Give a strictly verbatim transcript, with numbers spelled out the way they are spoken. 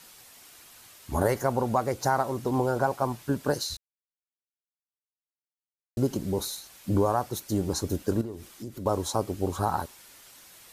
Mereka berbagai cara untuk mengagalkan Pilpres. Sedikit bos, dua ratus tujuh belas triliun itu baru satu perusahaan.